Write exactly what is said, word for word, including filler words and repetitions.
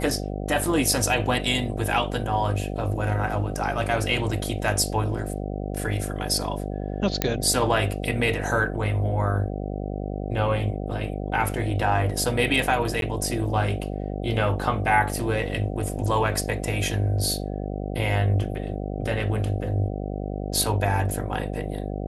because definitely since I went in without the knowledge of whether or not I would die, like I was able to keep that spoiler free for myself. That's good. So like it made it hurt way more knowing like after he died. So maybe if I was able to like, you know, come back to it and with low expectations, and then it wouldn't have been so bad from my opinion.